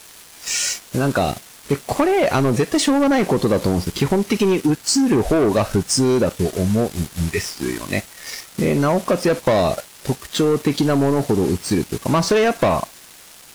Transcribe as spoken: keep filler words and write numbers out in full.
なんか、で、これ、あの、絶対しょうがないことだと思うんですよ。基本的に映る方が普通だと思うんですよね。で、なおかつやっぱ、特徴的なものほど映るというか、まあ、それやっぱ、